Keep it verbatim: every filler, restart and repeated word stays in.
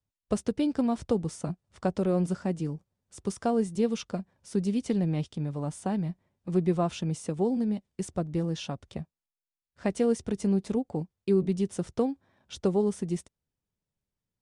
По ступенькам автобуса, в который он заходил, спускалась девушка с удивительно мягкими волосами, выбивавшимися волнами из-под белой шапки. Хотелось протянуть руку и убедиться в том, что волосы действительно